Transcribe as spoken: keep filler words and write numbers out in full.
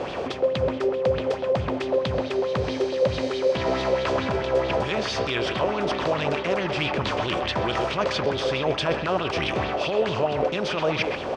This is Owens Corning Energy Complete with flexible seal technology, whole home insulation.